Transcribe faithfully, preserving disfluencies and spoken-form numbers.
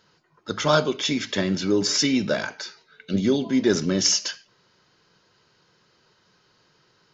The tribal chieftains will see that, and you'll be dismissed.